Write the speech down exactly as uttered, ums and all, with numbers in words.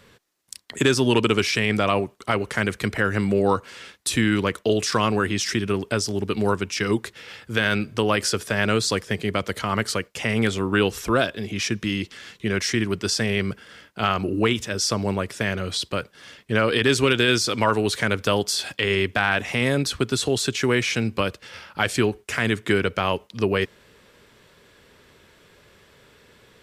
it is a little bit of a shame that I'll, I will kind of compare him more to like Ultron, where he's treated as a little bit more of a joke than the likes of Thanos. Like thinking about the comics, like Kang is a real threat and he should be, you know, treated with the same um, weight as someone like Thanos. But, you know, it is what it is. Marvel was kind of dealt a bad hand with this whole situation, but I feel kind of good about the way